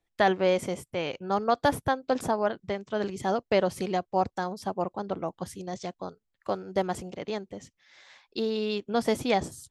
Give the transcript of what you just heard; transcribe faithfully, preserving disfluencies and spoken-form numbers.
Tal vez este, no notas tanto el sabor dentro del guisado, pero sí le aporta un sabor cuando lo cocinas ya con, con demás ingredientes. Y no sé si has